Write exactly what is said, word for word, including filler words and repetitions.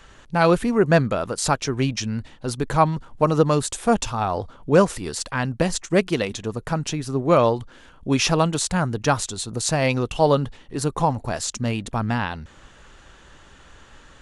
Now, if we remember that such a region has become one of the most fertile, wealthiest, and best regulated of the countries of the world, we shall understand the justice of the saying that Holland is a conquest made by man.